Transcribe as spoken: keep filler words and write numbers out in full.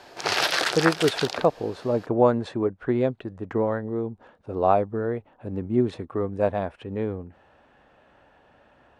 But it was for couples like the ones who had preempted the drawing room, the library, and the music room that afternoon.